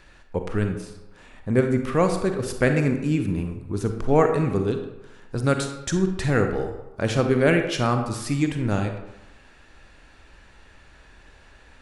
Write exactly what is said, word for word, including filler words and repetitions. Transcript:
or prince, and that the prospect of spending an evening with a poor invalid is not too terrible. I shall be very charmed to see you tonight